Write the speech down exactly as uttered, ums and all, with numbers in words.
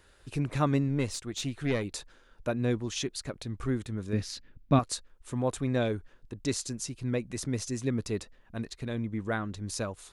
He can come in mist, which he create. That noble ship's captain proved him of this. But, from what we know, the distance he can make this mist is limited, and it can only be round himself.